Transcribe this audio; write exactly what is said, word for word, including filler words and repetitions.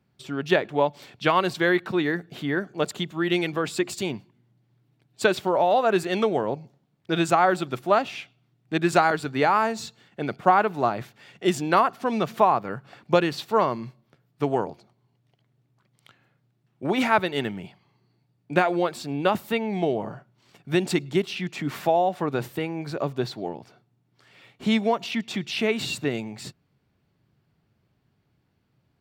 to reject? Well, John is very clear here. Let's keep reading in verse sixteen. It says, for all that is in the world, the desires of the flesh, the desires of the eyes, and the pride of life is not from the Father, but is from the world. We have an enemy that wants nothing more than to get you to fall for the things of this world. He wants you to chase things